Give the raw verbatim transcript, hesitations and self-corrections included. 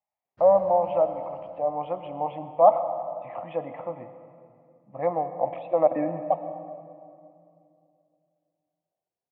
Immangeable. Mais quand je te dis immangeable, j'ai mangé une part, j'ai cru que j'allais crever. Vraiment. En plus, il en avait une part.